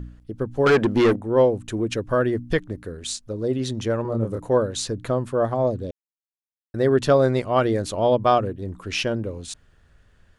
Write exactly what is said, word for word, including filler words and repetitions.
It purported to be a grove to which a party of picnickers, the ladies and gentlemen of the chorus, had come for a holiday, and they were telling the audience all about it in crescendos.